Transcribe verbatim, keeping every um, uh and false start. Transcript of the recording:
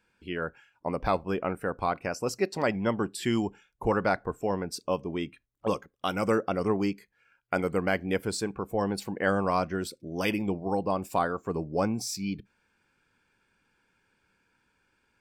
here on the Palpably Unfair podcast. Let's get to my number two quarterback performance of the week. Look, another another week, another magnificent performance from Aaron Rodgers, lighting the world on fire for the one seed.